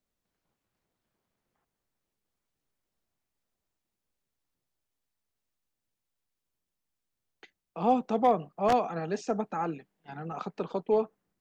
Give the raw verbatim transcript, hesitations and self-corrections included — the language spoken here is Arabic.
اه طبعا، اه انا لسه بتعلم، يعني انا اخدت الخطوه